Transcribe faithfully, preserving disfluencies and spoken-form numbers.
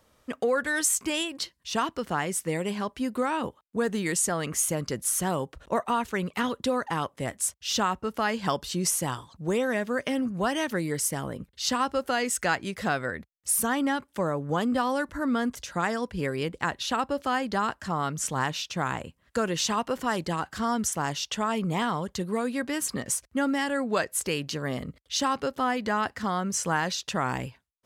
Orders stage? Shopify's there to help you grow. Whether you're selling scented soap or offering outdoor outfits, Shopify helps you sell. Wherever and whatever you're selling, Shopify's got you covered. Sign up for a one dollar per month trial period at shopify.com slash try. Go to shopify.com slash try now to grow your business, no matter what stage you're in. Shopify.com slash try.